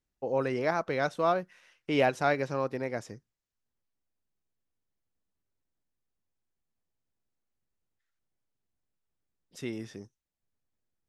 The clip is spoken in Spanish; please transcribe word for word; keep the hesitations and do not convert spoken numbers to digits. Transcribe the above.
o, o le llegas a pegar suave y ya él sabe que eso no lo tiene que hacer. Sí, sí.